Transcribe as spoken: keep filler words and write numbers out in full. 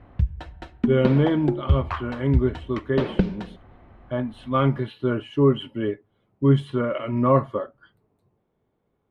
They are named after English locations, hence Lancaster, Shrewsbury, Worcester and Norfolk.